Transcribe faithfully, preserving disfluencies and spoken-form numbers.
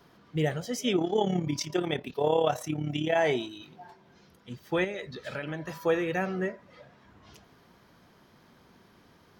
Mira, no sé si hubo un bichito que me picó así un día y, y fue, realmente fue de grande.